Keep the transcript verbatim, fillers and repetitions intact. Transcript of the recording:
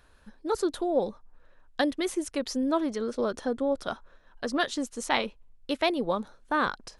Not at all. And Missus Gibson nodded a little at her daughter, as much as to say, if anyone, that.